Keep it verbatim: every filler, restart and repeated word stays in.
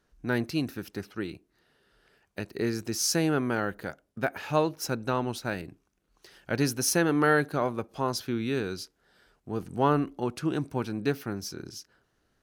nineteen fifty-three. It is the same America that helped Saddam Hussein. It is the same America of the past few years, with one or two important differences.